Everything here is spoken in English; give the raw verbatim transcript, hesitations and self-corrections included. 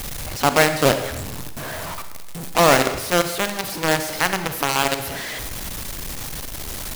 Stop right into it. Alright, so starting off the list, at number five,